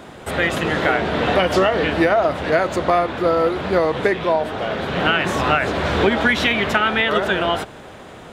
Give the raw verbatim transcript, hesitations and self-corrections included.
Space in your car. That's right. Yeah, yeah. It's about uh, you know a big golf bag. Nice, nice. Well, we appreciate your time, man. All Looks right. like an awesome.